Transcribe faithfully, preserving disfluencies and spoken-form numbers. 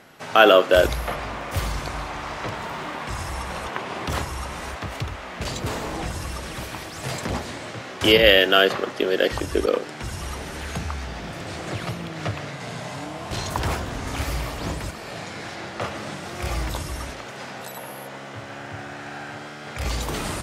I love that. Yeah, nice, my teammate actually took over.